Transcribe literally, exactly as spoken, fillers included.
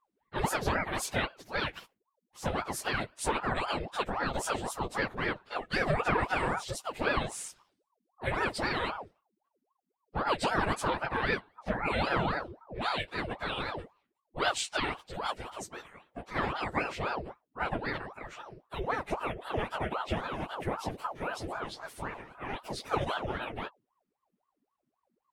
This is a step like some of the stuff, so I can keep our decisions we'll talk about how other characters just because I don't know. What I do want to talk about for real, right in the game, which deck do I think is better? The Pioneer version or the Winter version? And what card am I going to be trying to address in comparison to those left footed? Because I don't know.